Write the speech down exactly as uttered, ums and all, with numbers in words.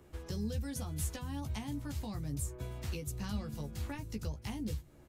delivers on style and performance. It's powerful, practical, and